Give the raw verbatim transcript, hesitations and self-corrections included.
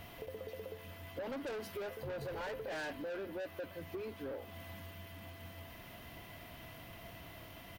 One of those gifts was an iPad loaded with the Cathedral.